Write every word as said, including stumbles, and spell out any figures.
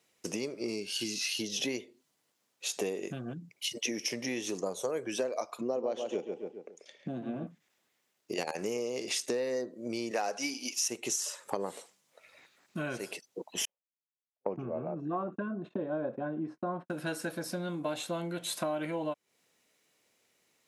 diyeyim hicri işte hı hı. ikinci, üçüncü yüzyıldan sonra güzel akımlar başlıyor. Hı hı. Yani işte miladi sekiz falan. Evet. sekiz dokuz. O civarlarda. Zaten şey evet yani İslam felsefesinin başlangıç tarihi olarak